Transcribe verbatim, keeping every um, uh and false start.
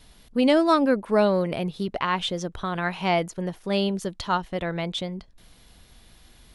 We no longer groan and heap ashes upon our heads when the flames of Tophet are mentioned.